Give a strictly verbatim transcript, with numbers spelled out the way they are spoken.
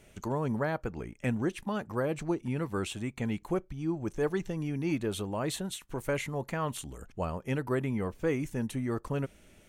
growing rapidly, and Richmont Graduate University can equip you with everything you need as a licensed professional counselor while integrating your faith into your clinical